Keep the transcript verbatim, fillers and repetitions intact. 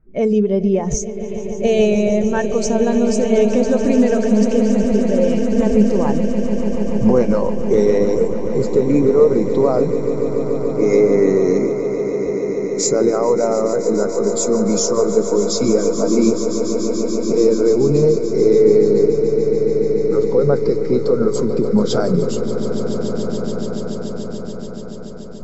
en librerías. Eh, Marcos, háblanos de qué es lo primero que nos quieres decir de, de Ritual. Bueno, eh, este libro, Ritual, eh, sale ahora en la colección Visor de Poesía de Madrid, eh, reúne eh, los poemas que he escrito en los últimos años.